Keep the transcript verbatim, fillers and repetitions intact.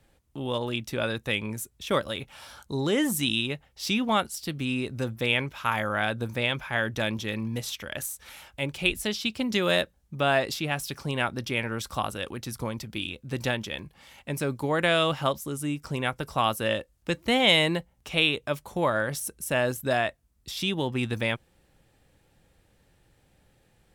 will lead to other things shortly. Lizzie, she wants to be the Vampira, the vampire dungeon mistress. And Kate says she can do it, but she has to clean out the janitor's closet, which is going to be the dungeon. And so Gordo helps Lizzie clean out the closet. But then Kate, of course, says that she will be the vampire.